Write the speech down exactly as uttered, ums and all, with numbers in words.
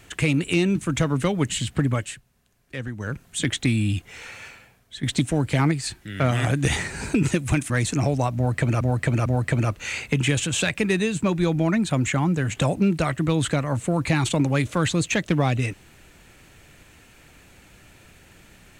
came in for Tuberville, which is pretty much everywhere, sixty, sixty-four counties mm-hmm. uh, that went for Ace, and a whole lot more coming up, more coming up, more coming up in just a second. It is Mobile Mornings. I'm Sean. There's Dalton. Doctor Bill's got our forecast on the way. First, let's check the ride in.